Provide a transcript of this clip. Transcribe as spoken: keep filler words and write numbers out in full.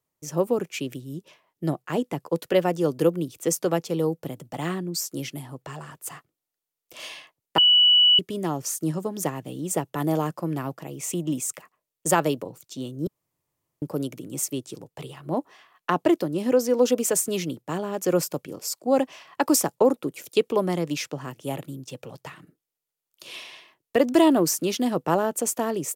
zhovorčivý, no aj tak odprevadil drobných cestovateľov pred bránu Snežného paláca. Pán vypínal v snehovom záveji za panelákom na okraji sídliska. Závej bol v tieni, slnko nikdy nesvietilo priamo a preto nehrozilo, že by sa Snežný palác roztopil skôr, ako sa ortuť v teplomere vyšplhá k jarným teplotám. Pred bránou Snežného paláca stáli